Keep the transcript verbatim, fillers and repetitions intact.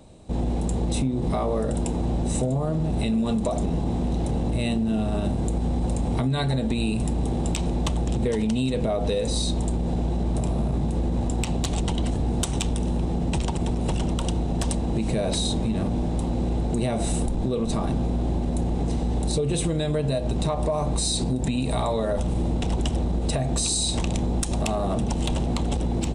to our form in one button. And uh, I'm not going to be very neat about this. Because, you know, we have little time. So just remember that the top box will be our text um,